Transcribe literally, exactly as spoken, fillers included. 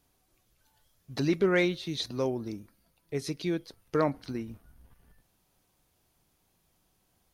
Deliberate slowly, execute promptly.